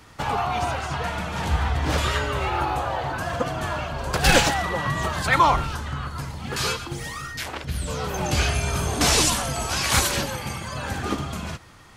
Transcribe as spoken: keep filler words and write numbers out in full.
Say more!